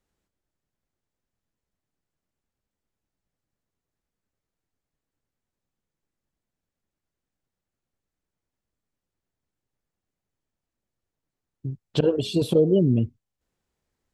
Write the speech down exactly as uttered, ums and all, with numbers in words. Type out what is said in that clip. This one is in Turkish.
Canım bir şey söyleyeyim mi?